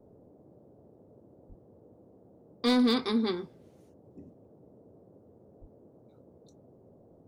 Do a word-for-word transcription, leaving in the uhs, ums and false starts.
Mm-hmm, mm-hmm.